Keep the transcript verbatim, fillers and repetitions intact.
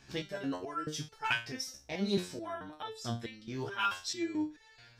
I think that in order to practice any form of something, you have to